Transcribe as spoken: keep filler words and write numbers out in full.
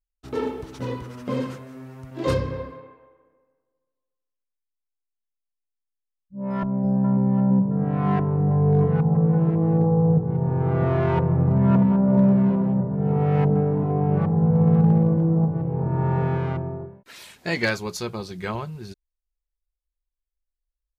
Hey guys, what's up? How's it going? This is